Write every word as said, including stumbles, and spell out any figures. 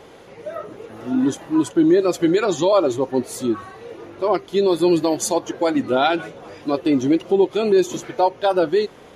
nos, nos primeiros, nas primeiras horas do acontecido. Então aqui nós vamos dar um salto de qualidade no atendimento, colocando esse hospital cada vez